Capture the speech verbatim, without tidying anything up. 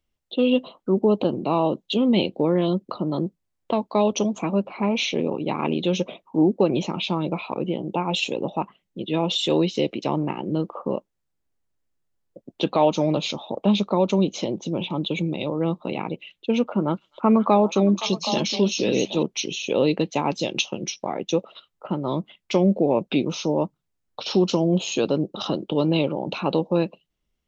就是如果等到，就是美国人可能到高中才会开始有压力，就是如果你想上一个好一点的大学的话，你就要修一些比较难的课，就高中的时候。但是高中以前基本上就是没有任何压力，就是可能他们高中之前数学也就只学了一个加减乘除而已，就可能中国比如说初中学的很多内容，他都会。